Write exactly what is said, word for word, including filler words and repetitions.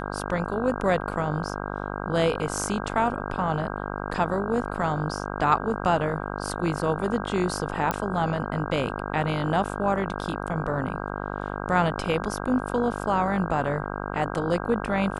sprinkle with breadcrumbs, lay a sea trout upon it, cover with crumbs, dot with butter, squeeze over the juice of half a lemon, and bake, adding enough water to keep from burning. Brown a tablespoonful of flour in butter, add the liquid drained from